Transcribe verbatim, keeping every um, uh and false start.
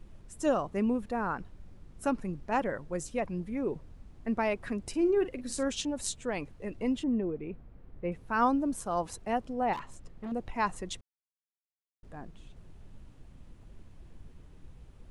Still, they moved on. Something better was yet in view, and by a continued exertion of strength and ingenuity, they found themselves at last in the passage bench.